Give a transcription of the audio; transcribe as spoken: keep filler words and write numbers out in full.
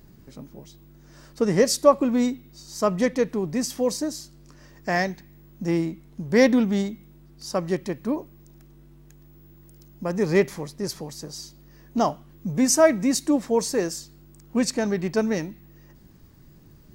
force. So, the headstock will be subjected to these forces and the bed will be subjected to by the rate force, these forces. Now, beside these two forces which can be determined,